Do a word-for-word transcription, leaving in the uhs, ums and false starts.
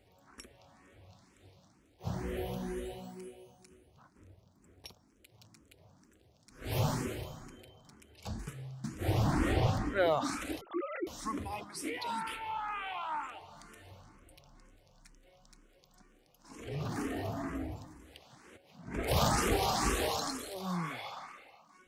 Ugh. From my mistake.